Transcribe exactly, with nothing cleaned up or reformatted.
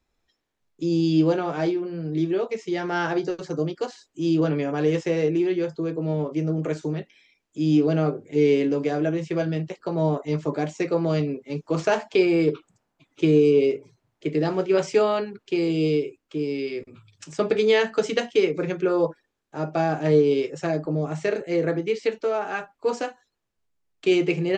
Y bueno, hay un libro que se llama Hábitos Atómicos y bueno, mi mamá leyó ese libro, yo estuve como viendo un resumen y bueno, eh, lo que habla principalmente es como enfocarse como en, en cosas que, que, que te dan motivación, que, que son pequeñas cositas que, por ejemplo, apa- eh, o sea, como hacer, eh, repetir ciertas cosas que te generan